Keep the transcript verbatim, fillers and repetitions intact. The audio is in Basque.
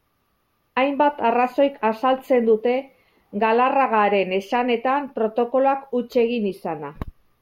Hainbat arrazoik azaltzen dute Galarragaren esanetan protokoloak huts egin izana.